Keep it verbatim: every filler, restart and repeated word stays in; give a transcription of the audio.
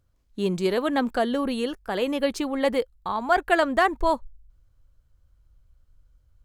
இன்றிரவு நம் கல்லூரியில் கலை நிகழ்ச்சி உள்ளது. அமர்க்களம்தான் போ!